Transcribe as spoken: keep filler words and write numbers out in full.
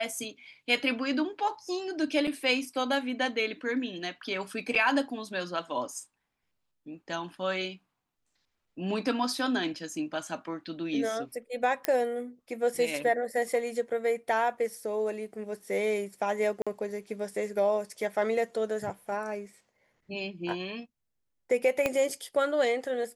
tivesse retribuído um pouquinho do que ele fez toda a vida dele por mim, né? Porque eu fui criada com os meus avós. Então foi muito emocionante, assim, passar por tudo isso. Nossa, que bacana que vocês É. tiveram chance ali de aproveitar a pessoa ali com vocês, fazer alguma coisa que vocês gostam, que a família toda já faz. Uhum. Porque tem gente que quando entra nesse